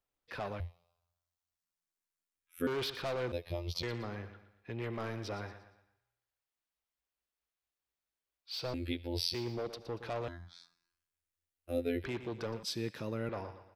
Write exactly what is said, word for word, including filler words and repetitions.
color. First color that comes to your mind, in your mind's eye. Some people see multiple colors. Other people don't see a color at all.